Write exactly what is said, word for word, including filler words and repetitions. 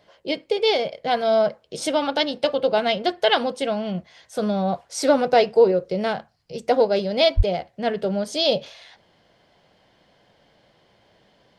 言ってで、あの、柴又に行ったことがないんだったら、もちろん、その、柴又行こうよってな、行った方がいいよねってなると思うし、